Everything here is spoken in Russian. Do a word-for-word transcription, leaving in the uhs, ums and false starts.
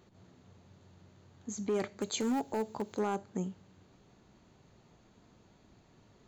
сбер почему okko платный